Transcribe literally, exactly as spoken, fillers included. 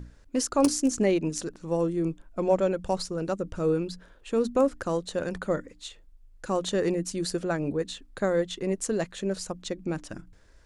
Miss Constance Naden's little volume, A Modern Apostle and Other Poems, shows both culture and courage. Culture in its use of language, courage in its selection of subject matter.